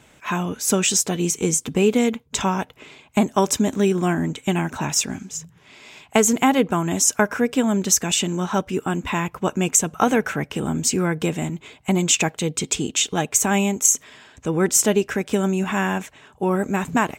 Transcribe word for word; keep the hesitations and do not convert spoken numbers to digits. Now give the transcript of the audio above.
how social studies is debated, taught, and ultimately learned in our classrooms. As an added bonus, our curriculum discussion will help you unpack what makes up other curriculums you are given and instructed to teach, like science, the word study curriculum you have, or mathematics.